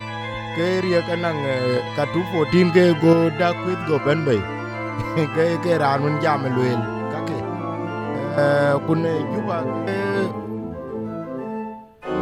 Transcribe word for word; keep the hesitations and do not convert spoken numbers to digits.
ke rie kanang ka two fourteen ke go dak with go ben bay ke ke ranun jam luel ka ke kun juba